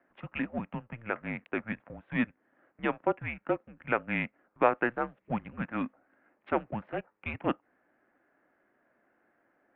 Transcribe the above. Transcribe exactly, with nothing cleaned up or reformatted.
trước lễ hội tôn vinh làng nghề tại huyện Phú Xuyên, nhằm phát huy các làng nghề và tài năng của những người thợ. Trong cuốn sách Kỹ thuật